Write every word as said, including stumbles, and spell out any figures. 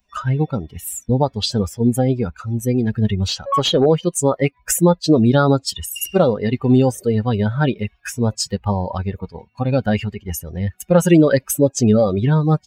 介護官です。ノバとしての存在意義は完全になくなりました。そしてもう一つは X マッチのミラーマッチです。スプラのやり込み要素といえばやはり X マッチでパワーを上げること。これが代表的ですよね。スプラスリーの X マッチにはミラーマッ